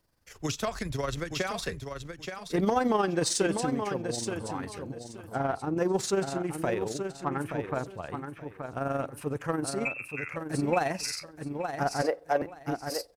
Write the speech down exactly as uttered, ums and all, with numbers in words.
was talking to us about Chelsea. To us about Chelsea. In my mind, there's certainly mind, trouble there's on the horizon, uh, and they will certainly uh, fail will certainly financial fail fair play, financial fair play uh, for the currency, uh, for the currency unless, unless, uh, and it, and it, uh, and it,